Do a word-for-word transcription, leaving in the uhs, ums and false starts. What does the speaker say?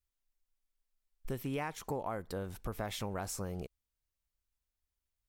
The theatrical art of professional wrestling